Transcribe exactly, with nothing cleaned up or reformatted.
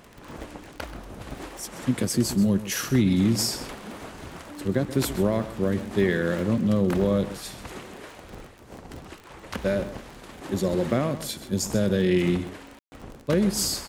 I think I see some more trees. So we got this rock right there. I don't know what that is all about. Is that a place?